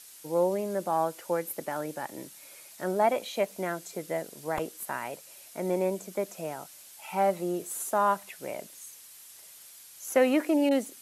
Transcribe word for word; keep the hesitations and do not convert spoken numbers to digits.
rolling the ball towards the belly button. And let it shift now to the right side and then into the tail. Heavy, soft ribs. So you can use